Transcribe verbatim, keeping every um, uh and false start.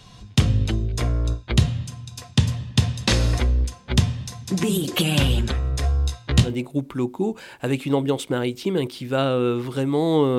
Big Game. Des groupes locaux avec une ambiance maritime hein, qui va euh, vraiment... Euh